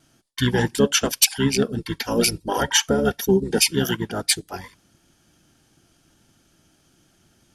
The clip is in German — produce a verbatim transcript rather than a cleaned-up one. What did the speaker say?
Die Weltwirtschaftskrise und die Tausend-Mark-Sperre trugen das ihrige dazu bei.